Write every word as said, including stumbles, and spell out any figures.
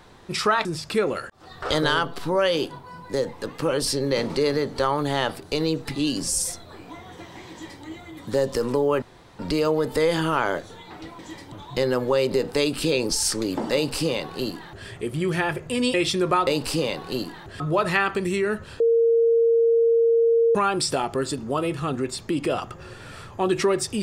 track this killer. And I pray that the person that did it don't have any peace. That the Lord deal with their heart in a way that they can't sleep, they can't eat. If you have any information about they can't eat. What happened here? Crime Stoppers at one eight hundred speak up. On Detroit's East